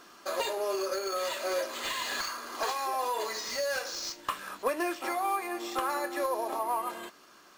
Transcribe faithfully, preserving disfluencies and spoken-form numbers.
Oh, yes. When there's joy inside your heart.